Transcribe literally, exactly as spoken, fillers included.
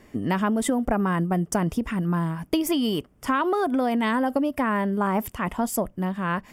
นะคะเมื่อช่วงประมาณวันจันทร์ที่ผ่านมาตีสี่เช้ามืดเลยนะแล้วก็มีการไลฟ์ถ่ายทอดสดนะคะ